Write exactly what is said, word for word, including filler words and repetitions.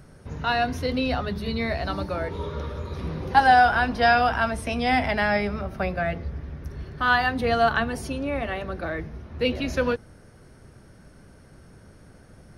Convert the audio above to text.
Hi, I'm Sydney. I'm a junior and I'm a guard. Hello, I'm Joe. I'm a senior and I'm a point guard. Hi, I'm Jayla. I'm a senior and I am a guard. Thank yeah. you so much.